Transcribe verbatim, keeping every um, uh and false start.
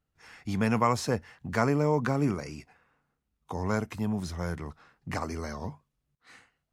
Jmenoval se Galileo Galilei. Kohler k němu vzhlédl. Galileo?